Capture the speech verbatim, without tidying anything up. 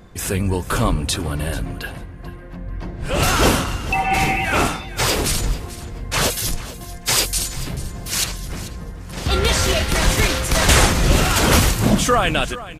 Everything will come to an end. Initiate retreat! Try not to...